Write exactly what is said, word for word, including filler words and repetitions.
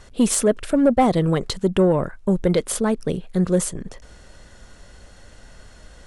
He slipped from the bed and went to the door, opened it slightly, and listened.